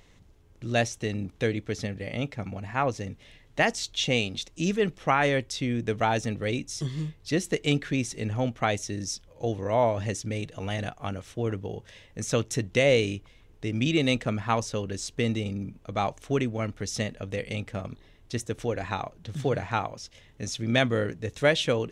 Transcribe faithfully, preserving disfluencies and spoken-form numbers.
less than thirty percent of their income on housing. That's changed. Even prior to the rise in rates, mm-hmm. just the increase in home prices overall has made Atlanta unaffordable. And so today, the median income household is spending about forty-one percent of their income just to afford a house. To afford a house. And so remember, the threshold